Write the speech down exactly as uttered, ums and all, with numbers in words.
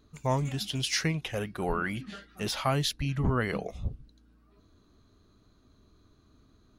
Long-distance train category is high speed rail.